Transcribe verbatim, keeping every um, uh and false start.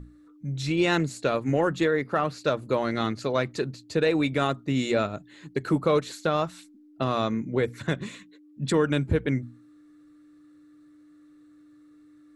G M stuff, more Jerry Krause stuff going on. So like t- today we got the uh, the Kukoc stuff um, with Jordan and Pippen